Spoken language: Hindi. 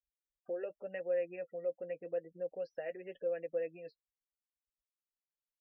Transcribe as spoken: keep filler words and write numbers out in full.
फॉलो अप करना पड़ेगी। फॉलो अप करने के बाद इन लोग को साइट विजिट करवानी पड़ेगी।